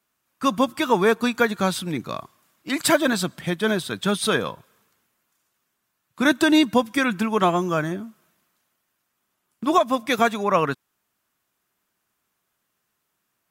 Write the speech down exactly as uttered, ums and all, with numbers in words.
그 법궤가 왜 거기까지 갔습니까? 일 차전에서 패전했어요. 졌어요. 그랬더니 법궤를 들고 나간 거 아니에요? 누가 법궤 가지고 오라 그랬어요?